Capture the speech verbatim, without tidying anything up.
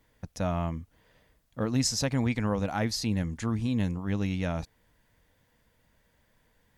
But, um, or at least the second week in a row that I've seen him, Drew Heenan really uh,